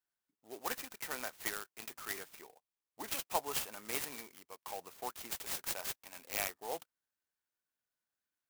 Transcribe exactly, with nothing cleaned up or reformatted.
What if you could turn that fear into creative fuel? We've just published an amazing new ebook called The Four Keys to Success in an A I World.